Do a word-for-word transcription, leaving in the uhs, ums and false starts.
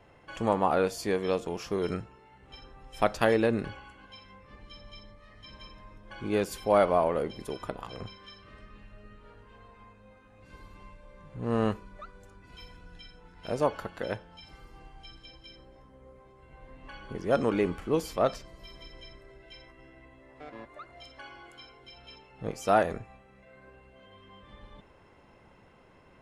Tun wir mal alles hier wieder so schön verteilen, wie es vorher war oder irgendwie so, keine Ahnung. Hm. Das ist auch kacke. Sie hat nur Leben plus, was? Nicht sein.